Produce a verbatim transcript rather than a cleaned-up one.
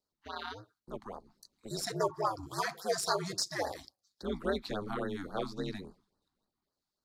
No problem. He said no problem. Hi, Chris. How are you today? Doing great, Kim. How are you? How's leading?